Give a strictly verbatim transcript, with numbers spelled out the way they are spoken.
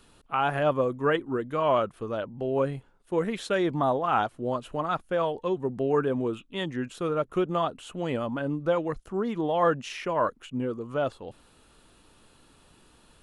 I have a great regard for that boy, for he saved my life once when I fell overboard and was injured so that I could not swim, and there were three large sharks near the vessel.